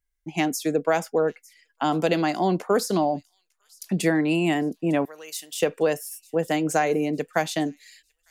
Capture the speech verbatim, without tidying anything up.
enhanced through the breath work. Um, but in my own personal journey and, you know, relationship with, with anxiety and depression,